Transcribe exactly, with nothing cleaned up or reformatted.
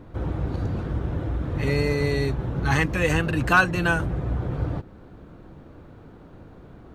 eh, la gente de Henry Cárdenas,